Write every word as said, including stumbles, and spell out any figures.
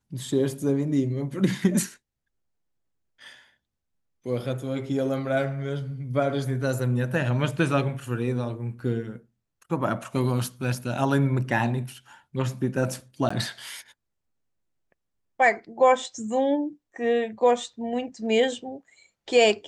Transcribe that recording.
Desceste da vindima, por isso. Porra, estou aqui a lembrar-me mesmo de vários ditados da minha terra, mas tens algum preferido, algum que. Porque, pá, porque eu gosto desta, além de mecânicos, gosto de ditados populares. Pá, gosto de um que gosto muito mesmo, que é